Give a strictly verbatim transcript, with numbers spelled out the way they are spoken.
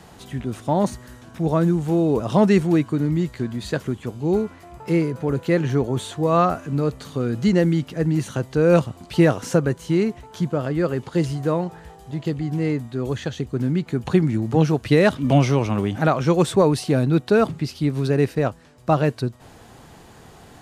L'Institut de France pour un nouveau rendez-vous économique du Cercle Turgot et pour lequel je reçois notre dynamique administrateur Pierre Sabatier, qui par ailleurs est président du cabinet de recherche économique PrimView. Bonjour Pierre. Bonjour Jean-Louis. Alors je reçois aussi un auteur puisque vous allez faire paraître